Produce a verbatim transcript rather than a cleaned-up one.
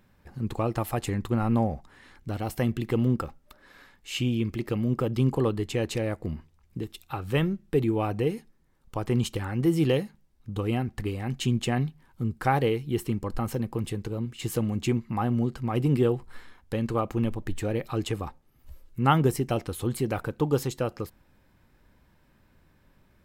într-o altă afacere, într-una nouă, dar asta implică muncă și implică muncă dincolo de ceea ce ai acum. Deci avem perioade, poate niște ani de zile, doi ani, trei ani, cinci ani, în care este important să ne concentrăm și să muncim mai mult, mai din greu, pentru a pune pe picioare altceva. N-am găsit altă soluție, dacă tu găsești altă